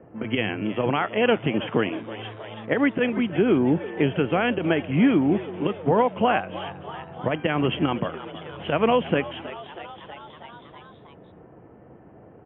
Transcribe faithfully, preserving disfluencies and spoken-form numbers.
begins on our editing screens. Everything we do is designed to make you look world class. Write down this number, seven oh six,